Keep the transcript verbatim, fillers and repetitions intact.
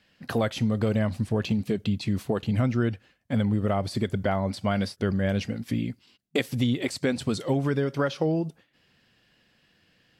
collection would go down from fourteen fifty to fourteen hundred, and then we would obviously get the balance minus their management fee. If the expense was over their threshold,